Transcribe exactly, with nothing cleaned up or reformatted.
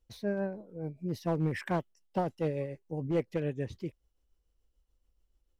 Mi s-au mișcat toate obiectele de sticlă.